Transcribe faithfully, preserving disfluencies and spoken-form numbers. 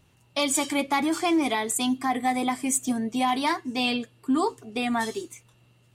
El secretario general se encarga de la gestión diaria del Club de Madrid.